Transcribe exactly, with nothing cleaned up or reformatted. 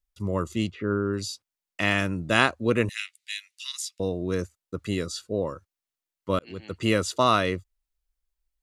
more features, and that wouldn't have been possible with the P S four. But with the Mm-hmm. P S five,